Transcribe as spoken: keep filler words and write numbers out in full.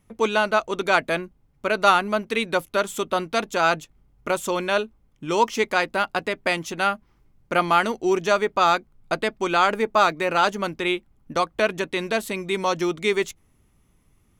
ਪੁਲ਼ਾਂ ਦਾ ਉਦਘਾਟਨ ਪ੍ਰਧਾਨ ਮੰਤਰੀ ਦਫ਼ਤਰ ਸੁਤੰਤਰ ਚਾਰਜ, ਪ੍ਰਸੋਨਲ, ਲੋਕ ਸ਼ਿਕਾਇਤਾਂ ਅਤੇ ਪੈਨਸ਼ਨਾਂ, ਪ੍ਰਮਾਣੂ ਊਰਜਾ ਵਿਭਾਗ ਅਤੇ ਪੁਲਾੜ ਵਿਭਾਗ ਦੇ ਰਾਜ ਮੰਤਰੀ ਡਾ ਜਤਿੰਦਰ ਸਿੰਘ ਦੀ ਮੌਜੂਦਗੀ ਵਿੱਚ